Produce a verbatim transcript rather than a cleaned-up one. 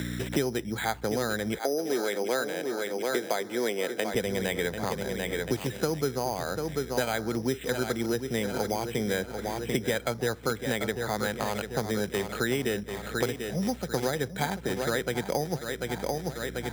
skill that you have to learn, and the only way to learn it is by doing it and getting a negative comment, which is so bizarre that I would wish everybody listening or watching this to get of their first negative comment on something that they've created, but it's almost like a rite of passage, right? Like it's almost, like it's almost, like it's